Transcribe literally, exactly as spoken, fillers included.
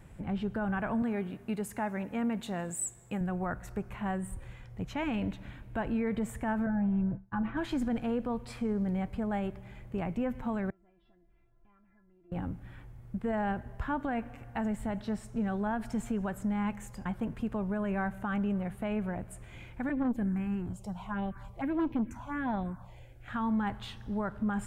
As you go, not only are you discovering images in the works because they change, but you're discovering um, how she's been able to manipulate the idea of polarization and her medium. The public, as I said, just you know loves to see what's next. I think people really are finding their favorites. Everyone's amazed at how everyone can tell how much work must